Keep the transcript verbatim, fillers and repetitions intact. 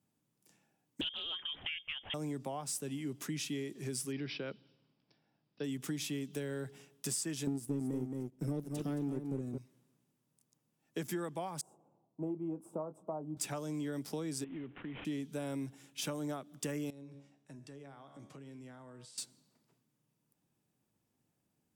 Telling your boss that you appreciate his leadership, that you appreciate their decisions they make and all the time they put in. If you're a boss, maybe it starts by you telling your employees that you appreciate them showing up day in and day out and putting in the hours.